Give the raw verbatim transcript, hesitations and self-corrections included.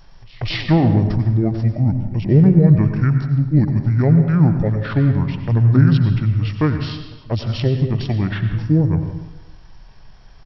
A stir went through the mournful group as Onawandah came from the wood with the young deer upon his shoulders and amazement in his face as he saw the desolation before him.